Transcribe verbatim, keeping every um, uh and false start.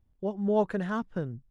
What more can happen?